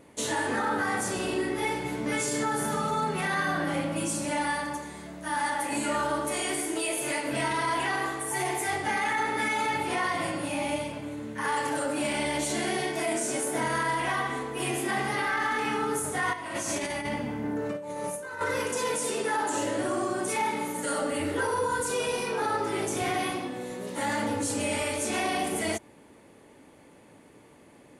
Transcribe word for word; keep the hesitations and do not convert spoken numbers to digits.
Szanować innych, byś rozumiały lepiej świat. Patriotyzm jest jak wiara, serce pełne wiary w niej. A kto wierzy, ten się stara, więc na kraju staraj się. Z młodych dzieci dobrzy ludzie, z dobrych ludzi mądry dzień. W takim świecie